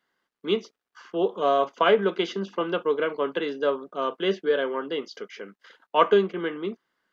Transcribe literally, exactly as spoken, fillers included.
means four, uh, five locations from the program counter is the uh, place where I want the instruction. Auto increment means